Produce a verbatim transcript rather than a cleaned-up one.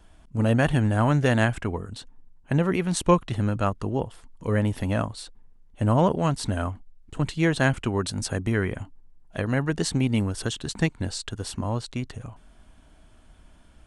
When I met him now and then afterwards, I never even spoke to him about the wolf or anything else. And all at once now, twenty years afterwards in Siberia, I remember this meeting with such distinctness to the smallest detail.